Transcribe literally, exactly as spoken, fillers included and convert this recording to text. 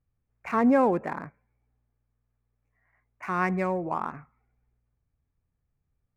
다녀오다, 다녀와.